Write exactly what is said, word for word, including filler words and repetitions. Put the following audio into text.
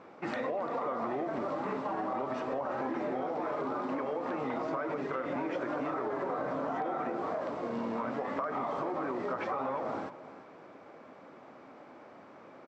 Esportes da Globo, globo esporte ponto com, que ontem saiu uma entrevista aqui do, sobre, uma reportagem sobre o Castelão.